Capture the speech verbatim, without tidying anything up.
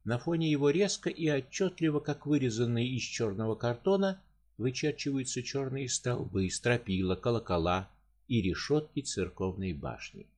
На фоне его резко и отчетливо, как вырезанные из черного картона, вычерчиваются черные столбы, стропила, колокола и решетки церковной башни.